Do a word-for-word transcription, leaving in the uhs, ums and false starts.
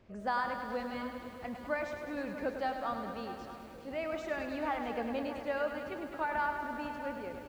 exotic women, and fresh food cooked up on the beach. Today we're showing you how to make a mini stove that you can cart off to the beach with you.